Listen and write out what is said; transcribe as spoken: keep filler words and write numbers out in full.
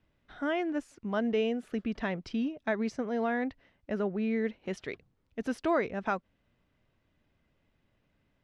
Behind this mundane sleepy time tea, I recently learned, is a weird history. It's a story of how